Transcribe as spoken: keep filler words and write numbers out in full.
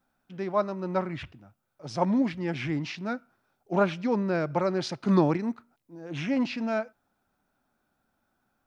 Ольга Ивановна Нарышкина. Замужняя женщина, урожденная баронесса Кноринг, женщина